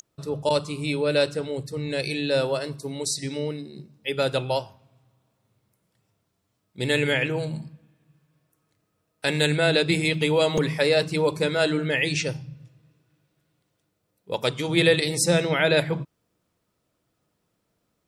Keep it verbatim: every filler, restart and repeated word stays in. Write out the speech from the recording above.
تقاته ولا تموتن إلا وأنتم مسلمون. عباد الله، من المعلوم أن المال به قوام الحياة وكمال المعيشة، وقد جبل الإنسان على حب